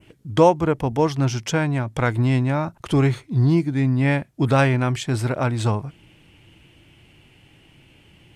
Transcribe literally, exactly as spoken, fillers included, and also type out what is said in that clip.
dobre, pobożne życzenia, pragnienia, których nigdy nie udaje nam się zrealizować.